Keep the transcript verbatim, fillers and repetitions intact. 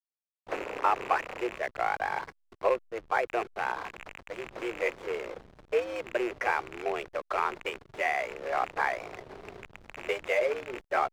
A partir de agora, você vai dançar, se divertir e brincar muito com D J J M. D J J